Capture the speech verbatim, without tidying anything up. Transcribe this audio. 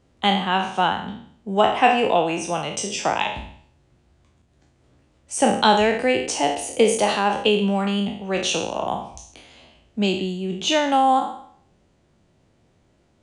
and have fun. What have you always wanted to try? Some other great tips is to have a morning ritual. Maybe you journal,